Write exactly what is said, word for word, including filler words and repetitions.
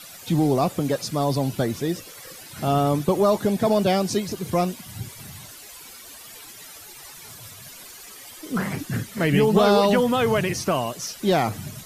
you all up and get smiles on faces. Um, but welcome, come on down, seats at the front. Maybe you'll know, well, you'll know when it starts. Yeah.